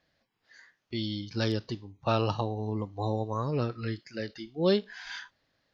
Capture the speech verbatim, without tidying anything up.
ពីលេខទីbảyរហូតលំហមកលើលេខលេខទីមួយ